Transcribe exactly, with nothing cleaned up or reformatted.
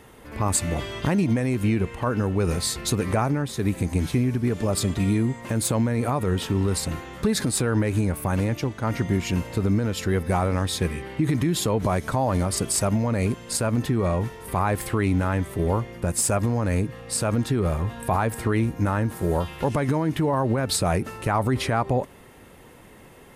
possible. I need many of you to partner with us so that God in our city can continue to be a blessing to you and so many others who listen. Please consider making a financial contribution to the ministry of God in our city. You can do so by calling us at seven one eight, seven two zero, five three nine four. That's seven one eight, seven two zero, five three nine four. Or by going to our website, Calvary Chapel.